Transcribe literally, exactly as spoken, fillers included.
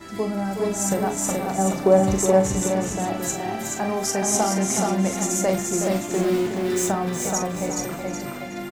vulnerable, so that's something else worth discussing, and also some can be mixed safely with food, some it's okay to